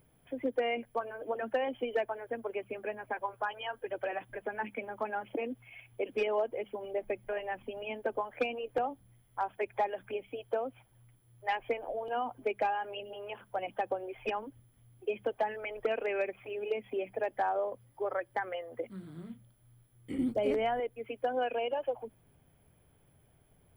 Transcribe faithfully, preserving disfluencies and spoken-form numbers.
No sé si ustedes, bueno, ustedes sí ya conocen porque siempre nos acompañan, pero para las personas que no conocen, el pie de bot es un defecto de nacimiento congénito, afecta a los piecitos, nacen uno de cada mil niños con esta condición y es totalmente reversible si es tratado correctamente. Uh-huh. La idea de Piecitos Guerreros es